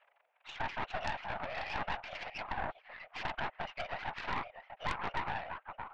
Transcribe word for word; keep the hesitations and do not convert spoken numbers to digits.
soixante-neuf rue Jean-Baptiste Durand, cinquante-neuf mille sept cents La Ronde-Arreur.